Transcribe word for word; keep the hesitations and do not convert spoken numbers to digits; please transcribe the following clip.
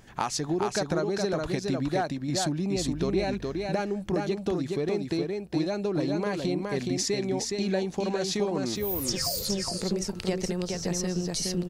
Aseguró que a través de la objetividad y su línea editorial dan un proyecto diferente, cuidando la imagen, el diseño y la información. Es un compromiso que ya tenemos desde hace muchísimo